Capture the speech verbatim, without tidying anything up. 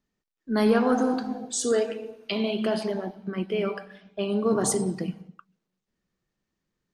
Nahiago dut zuek, ene ikasle maiteok, egingo bazenute.